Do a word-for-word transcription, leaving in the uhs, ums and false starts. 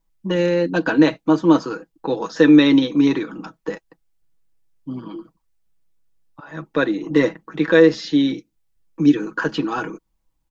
で、なんかね、ますますこう鮮明に見えるようになって、うん、やっぱりね、繰り返し見る価値のある